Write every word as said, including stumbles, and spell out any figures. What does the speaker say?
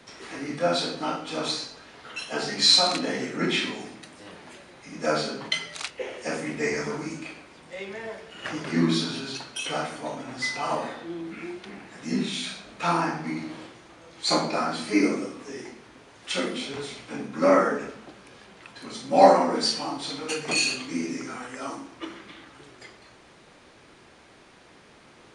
And he does it not just as a Sunday ritual. He does it every day of the week. Amen. He uses his platform and his power. And each time we sometimes feel that the church has been blurred to its moral responsibilities of leading our young.